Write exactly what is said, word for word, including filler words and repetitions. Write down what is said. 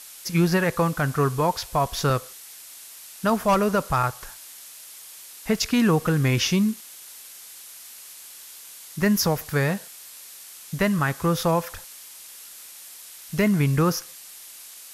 User account control box pops up. Now follow the path. H key local machine, then software, then Microsoft, then Windows,